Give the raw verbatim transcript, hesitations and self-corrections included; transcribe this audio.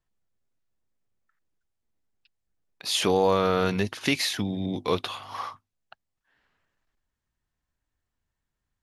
Sur euh, Netflix ou autre?